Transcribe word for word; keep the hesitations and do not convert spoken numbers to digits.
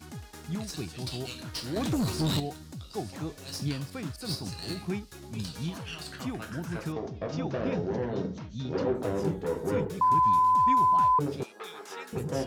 优惠多多，活动多多，购车免费赠送头盔、雨衣，旧摩托车、旧电脑，一九八七，最低可抵六百。